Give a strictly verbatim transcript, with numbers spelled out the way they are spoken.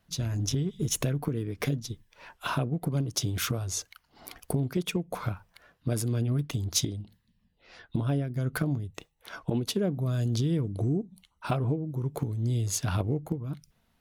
kyangye ekitarikureebeka gye ahabw'okuba nikinshwaza kwonka eky'okuha mazima nyowe tinkiine. Muha yagarukamu eti, omukira gwangye ogu hariho obu gurikunyiiza ahabw'okuba